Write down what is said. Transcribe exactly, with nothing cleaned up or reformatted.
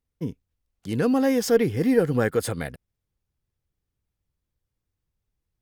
किन मलाई यसरी हेरिरहनुभएको छ, म्याडम?